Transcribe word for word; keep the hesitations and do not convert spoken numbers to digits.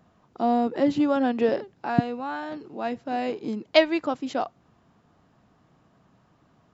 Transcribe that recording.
um S G one hundred. I want Wi-Fi in every coffee shop.